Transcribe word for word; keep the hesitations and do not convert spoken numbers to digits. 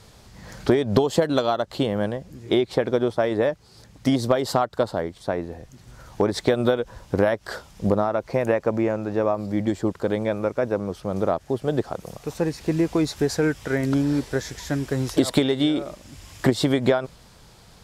तो ये दो शेड लगा रखी है मैंने। एक शेड का जो साइज़ है तीस बाई साठ का साइज साइज़ है और इसके अंदर रैक बना रखे हैं। रैक अभी अंदर जब हम वीडियो शूट करेंगे अंदर का, जब मैं उसमें अंदर आपको उसमें दिखा दूंगा। तो सर इसके लिए कोई स्पेशल ट्रेनिंग प्रशिक्षण कहीं से इसके लिए जी कृषि विज्ञान